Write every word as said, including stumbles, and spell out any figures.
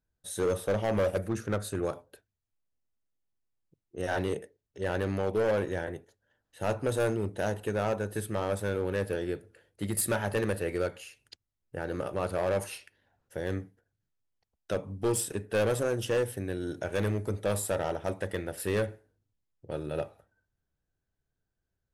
بس الصراحة ما بحبوش في نفس الوقت. يعني يعني الموضوع يعني ساعات مثلا وانت قاعد كده قاعدة تسمع مثلا أغنية تعجبك، تيجي تسمعها تاني ما تعجبكش. يعني ما, ما تعرفش. فاهم؟ طب بص، انت مثلا شايف ان الأغاني ممكن تأثر على حالتك النفسية ولا لأ؟